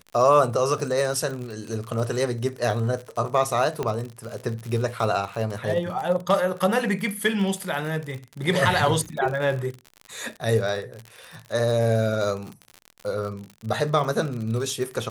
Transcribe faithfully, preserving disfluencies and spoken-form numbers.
اه انت قصدك اللي هي مثلا القنوات اللي هي بتجيب اعلانات اربع ساعات وبعدين تبقى تب- تجيب لك حلقه، حاجه من الحاجات دي. ايوه، الق- القناه اللي بتجيب فيلم وسط الاعلانات دي، بتجيب حلقه وسط الاعلانات دي. ايوه ايوه. آم، آم، بحب عامه نور الشريف